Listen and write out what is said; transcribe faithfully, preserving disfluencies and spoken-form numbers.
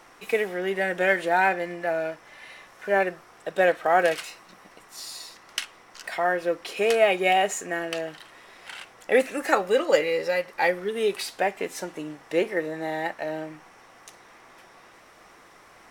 You could have really done a better job and uh, put out a, a better product. It's car's okay, I guess. Not a. Everything. Look how little it is. I I really expected something bigger than that. Um,